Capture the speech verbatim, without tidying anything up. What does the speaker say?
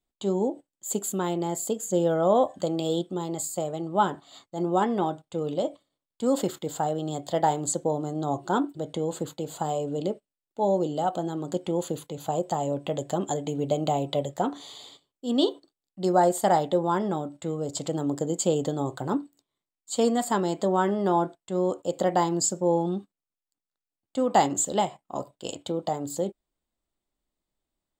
two, six minus six, zero, then eight minus seven, one. Then one not two, two fifty-five in etra times പോകുമെന്ന് നോക്കാം. അപ്പോൾ two fifty-five ൽ പോവില്ല. അപ്പോൾ നമുക്ക് two fifty-five താഴോട്ട് എടുക്കാം. അത് ഡിവിഡൻഡ് ആയിട്ട് എടുക്കാം. ഇനി ഡിവൈസർ ആയിട്ട് one not two വെച്ചിട്ട് നമുക്കിത് ചെയ്ത് നോക്കണം. ചെയ്യുന്ന സമയത്ത് one not two എത്ര ടൈംസ് പോവും? two ടൈംസ് അല്ലേ? Okay, two times